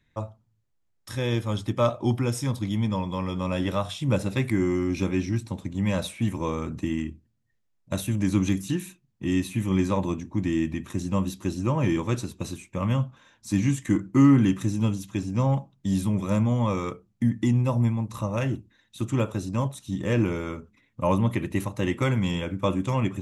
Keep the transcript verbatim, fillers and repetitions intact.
pas très, enfin, j'étais pas haut placé entre guillemets dans, dans, le- dans la hiérarchie, bah ça fait que j'avais juste entre guillemets à suivre euh, des à suivre des objectifs et suivre les ordres du coup des, des présidents, vice-présidents et en fait ça se passait super bien. C'est juste que eux, les présidents, vice-présidents, ils ont vraiment euh, eu énormément de travail, surtout la présidente qui elle, euh, heureusement qu'elle était forte à l'école, mais la plupart du temps les